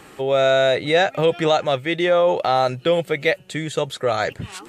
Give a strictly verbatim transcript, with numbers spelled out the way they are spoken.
So uh, yeah, hope you like my video and don't forget to subscribe.